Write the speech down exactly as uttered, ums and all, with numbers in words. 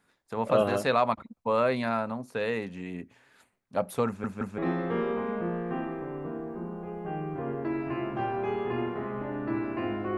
Se eu vou fazer, sei Aham. lá, uma campanha, não sei, de absorver.